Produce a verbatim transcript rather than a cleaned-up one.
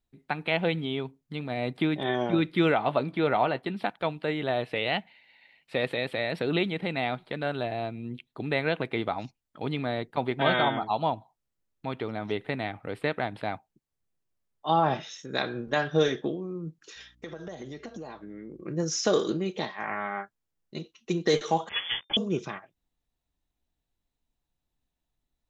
tăng ca hơi nhiều, nhưng mà chưa chưa À, chưa rõ, vẫn chưa rõ là chính sách công ty là sẽ sẽ sẽ sẽ xử lý như thế nào, cho nên là cũng đang rất là kỳ vọng. Ủa nhưng mà công việc mới của ông là à, ổn không? Môi trường làm việc thế nào, rồi sếp làm sao? ôi, đang, đang hơi cũng cái vấn đề như cắt giảm nhân sự với cả những kinh tế khó khăn thì phải.